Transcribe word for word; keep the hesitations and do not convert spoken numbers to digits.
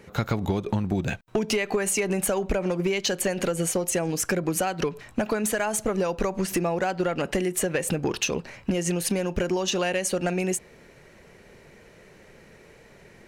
kakav god on bude. U tijeku je sjednica Upravnog vijeća Centra za socijalnu skrb u Zadru, na kojem se raspravlja o propustima u radu ravnateljice Vesne Burčul. Njezinu smjenu predložila je resorna ministrica